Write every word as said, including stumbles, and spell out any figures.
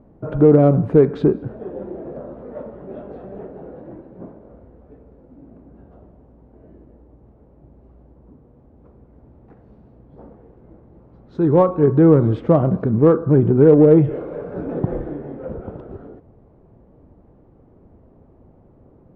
To go down and fix it. See, what they're doing is trying to convert me to their way.